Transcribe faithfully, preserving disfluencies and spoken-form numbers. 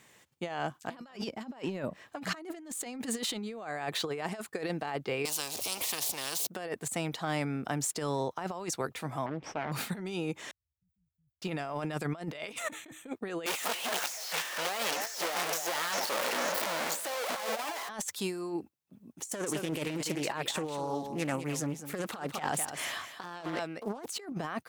Yeah. How about you? How about you? I'm kind of in the same position you are, actually. I have good and bad days of anxiousness, but at the same time, I'm still, I've always worked from home. So for me, you know, another Monday, really. Right. Right. Yeah, exactly. So I want to ask you, so that so we can get into the actual, you know, reason for the podcast. Um, um, what's your background?